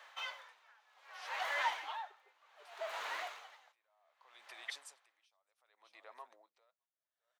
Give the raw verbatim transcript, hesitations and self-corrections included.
Con l'intelligenza artificiale faremo dire a Mahmood